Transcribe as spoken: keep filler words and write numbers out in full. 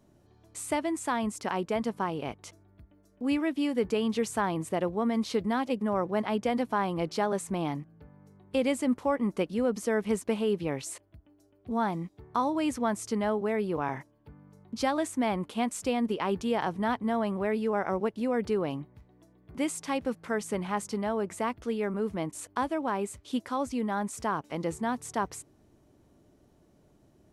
seven signs to identify it. We review the danger signs that a woman should not ignore when identifying a jealous man. It is important that you observe his behaviors. one. Always wants to know where you are. Jealous men can't stand the idea of not knowing where you are or what you are doing. This type of person has to know exactly your movements, otherwise, he calls you non-stop and does not stop.